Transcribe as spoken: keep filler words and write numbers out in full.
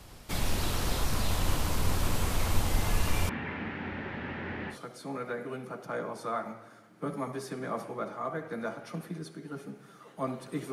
Fraktion der Grünen Partei auch sagen, hört mal ein bisschen mehr auf Robert Habeck, denn der hat schon vieles begriffen. Und ich